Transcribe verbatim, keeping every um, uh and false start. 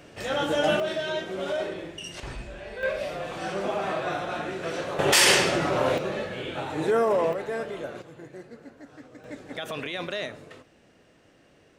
Yo, vete a picar. Que sonríe, hombre.